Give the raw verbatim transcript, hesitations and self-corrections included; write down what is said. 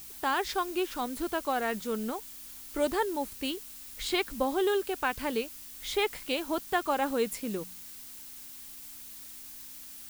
তার সঙ্গে সমঝোতা করার জন্য প্রধান মুফতি শেখ বহলুলকে পাঠালে শেখকে হত্যা করা হয়েছিল।